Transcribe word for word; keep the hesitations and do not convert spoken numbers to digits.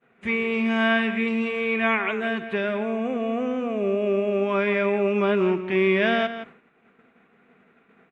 في هذه لعنة ويوم القيامة